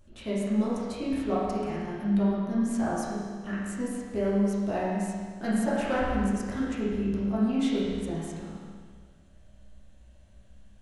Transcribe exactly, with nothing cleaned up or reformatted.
'Tis the multitude flock together and arm themselves with axes, bills, bows, and such weapons as country people are usually possessed of.